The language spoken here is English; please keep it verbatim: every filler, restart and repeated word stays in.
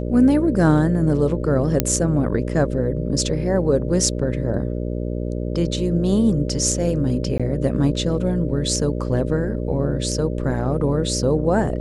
When they were gone and the little girl had somewhat recovered, Mister Harewood whispered her, "Did you mean to say, my dear, that my children were so clever, or so proud, or so what?"